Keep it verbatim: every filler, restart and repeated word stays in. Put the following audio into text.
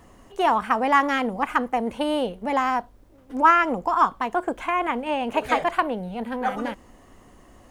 เกี่ยวค่ะเวลางานหนูก็ทำเต็มที่เวลาว่างหนูก็ออกไปก็คือแค่นั้นเองใครๆก็ทำอย่างนี้กันทั้งนั้นน่ะ